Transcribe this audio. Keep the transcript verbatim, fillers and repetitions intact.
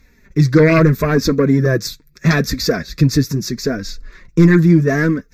is go out and find somebody that's had success, consistent success. Interview them,